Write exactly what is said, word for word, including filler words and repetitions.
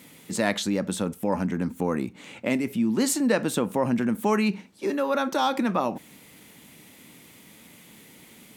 It's actually episode four hundred forty. And if you listened to episode four hundred forty, you know what I'm talking about.